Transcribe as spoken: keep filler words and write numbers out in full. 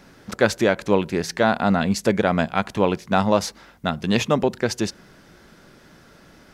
Podcasty Aktuality bodka es ká a na Instagrame Aktuality na hlas. Na dnešnom podcaste